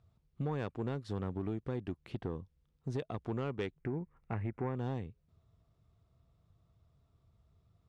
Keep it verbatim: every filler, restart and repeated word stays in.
মই আপোনাক জনাবলৈ পাই দুখিত যে আপোনাৰ বেগটো আহি পোৱা নাই।